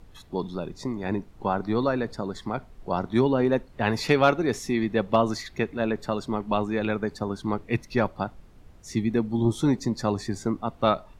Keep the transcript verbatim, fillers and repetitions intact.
futbolcular için. Yani Guardiola ile çalışmak, Guardiola ile yani şey vardır ya C V'de bazı şirketlerle çalışmak, bazı yerlerde çalışmak etki yapar. C V'de bulunsun için çalışırsın. Hatta